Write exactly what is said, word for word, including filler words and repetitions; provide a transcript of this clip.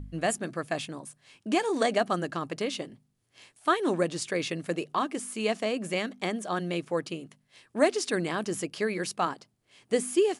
investment professionals. Get a leg up on the competition. Final registration for the August C F A exam ends on May fourteenth. Register now to secure your spot. The C F